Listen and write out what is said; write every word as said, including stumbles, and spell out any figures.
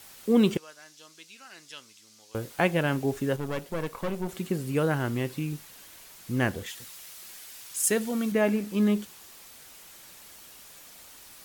اونی که باید انجام بدی رو انجام میدی اون موقع. اگرم گفتی دفعه بعدی برای کاری گفتی که زیاد اهمیتی نداشته. سومین دلیل اینه که